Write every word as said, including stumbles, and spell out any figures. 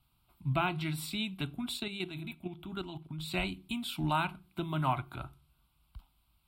Va exercir de conseller d'Agricultura del Consell Insular de Menorca.